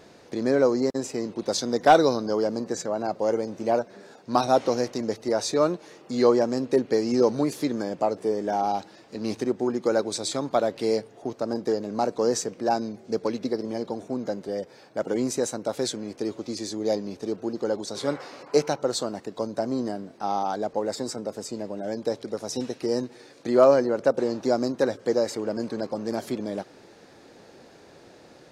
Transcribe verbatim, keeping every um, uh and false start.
Primero la audiencia de imputación de cargos, donde obviamente se van a poder ventilar más datos de esta investigación y obviamente el pedido muy firme de parte del Ministerio Público de la Acusación para que justamente en el marco de ese plan de política criminal conjunta entre la provincia de Santa Fe, su Ministerio de Justicia y Seguridad y el Ministerio Público de la Acusación, estas personas que contaminan a la población santafesina con la venta de estupefacientes queden privados de libertad preventivamente a la espera de seguramente una condena firme de la